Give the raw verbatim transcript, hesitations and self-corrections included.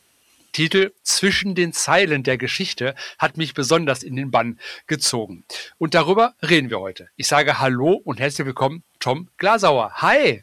Titel Zwischen den Zeilen der Geschichte hat mich besonders in den Bann gezogen. Und darüber reden wir heute. Ich sage Hallo und herzlich willkommen, Tom Glasauer. Hi!